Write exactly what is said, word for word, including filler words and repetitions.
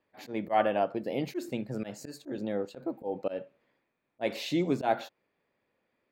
actually brought it up. It's interesting because my sister is neurotypical, but like she was actually